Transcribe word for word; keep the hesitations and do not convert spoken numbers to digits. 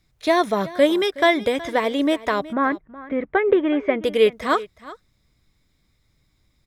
क्या वाकई में कल डेथ वैली में तापमान तिरपन डिग्री सेंटीग्रेड था?